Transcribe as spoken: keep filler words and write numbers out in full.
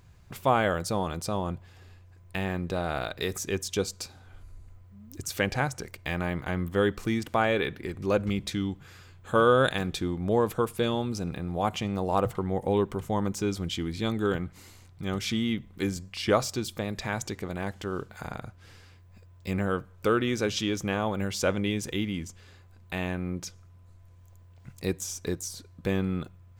fire and so on and so on. And uh, it's it's just it's fantastic, and I'm I'm very pleased by it. It, it led me to her and to more of her films, and, and watching a lot of her more older performances when she was younger. And you know, she is just as fantastic of an actor uh, in her thirties as she is now in her seventies, eighties, and it's it's been